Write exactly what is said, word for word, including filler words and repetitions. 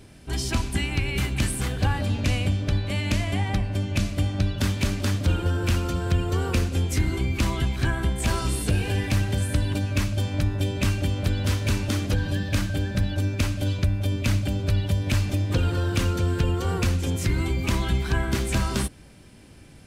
De chanter, de se rallumer. Ouh, tout pour le printemps. Ouh, tout pour le printemps.